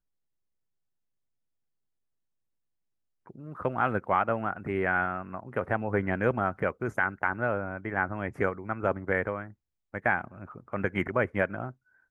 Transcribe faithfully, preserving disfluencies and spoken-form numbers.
Cũng không áp lực quá đâu ạ, thì à, nó cũng kiểu theo mô hình nhà nước mà, kiểu cứ sáng tám giờ đi làm xong rồi chiều đúng năm giờ mình về thôi, với cả còn được nghỉ thứ bảy chủ nhật nữa.